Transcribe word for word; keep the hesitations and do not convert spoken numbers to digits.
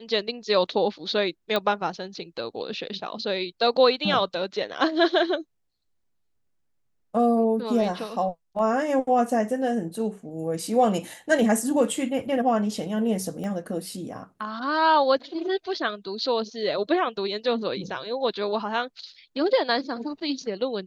检定只有托福，所以没有办法申请德国的学校，所以德国一定要有德检啊。哦耶，好啊！哎，哇塞，真的很祝福我，希望你。那你还是如果去念念的话，你想要念什么样的科系呀？啊，我其实不想读硕士，诶，我不想读研究所以上，因为我觉得我好像有点难想象自己写论文